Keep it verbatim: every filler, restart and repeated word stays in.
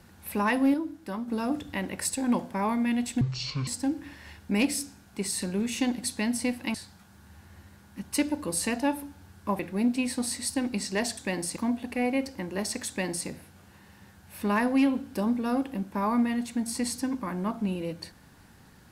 Flywheel, dump load and external power management system makes this solution expensive. And a typical setup of a wind diesel system is less expensive, complicated and less expensive. Flywheel, dump load and power management system are not needed.